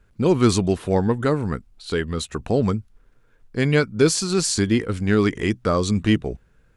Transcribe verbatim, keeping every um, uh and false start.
No visible form of government, save Mister Pullman. And yet this is a city of nearly eight thousand people.